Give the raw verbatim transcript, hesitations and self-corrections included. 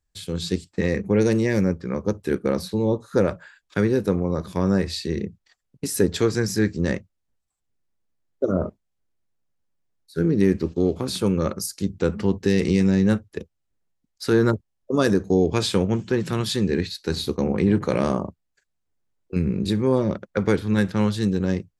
ションしてきて、これが似合うなっていうの分かってるから、その枠からはみ出たものは買わないし、一切挑戦する気ない。だから、そういう意味で言うと、こう、ファッションが好きって到底言えないなって。そういうなんか、前でこう、ファッションを本当に楽しんでる人たちとかもいるから、うん、自分はやっぱりそんなに楽しんでない